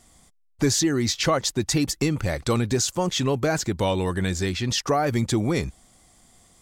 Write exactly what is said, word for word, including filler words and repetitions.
The series charts the tape's impact on a dysfunctional basketball organization striving to win.